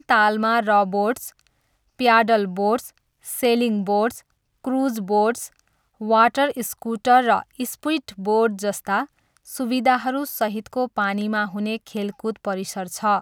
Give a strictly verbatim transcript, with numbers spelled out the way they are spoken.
तालमा rowboats, paddleboats, selling boats, cruise boats, water scooter र स्पिडबोट जस्ता सुविधाहरू सहितको पानीमा हुने खेलकुद परिसर छ।